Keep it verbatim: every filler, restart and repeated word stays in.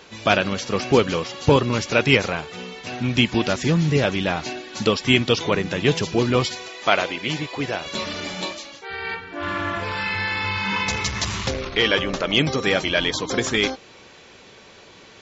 Para nuestros pueblos, por nuestra tierra. Diputación de Ávila. doscientos cuarenta y ocho pueblos para vivir y cuidar. El Ayuntamiento de Ávila les ofrece